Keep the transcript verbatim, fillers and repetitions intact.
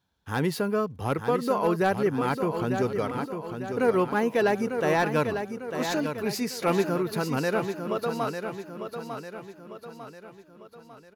हामीसँग भरपर्दो औजारले माटो खनजोत गर्न र रोपाइँका लागि तयार गर्न कुशल कृषि श्रमिकहरू छन् भनेर म त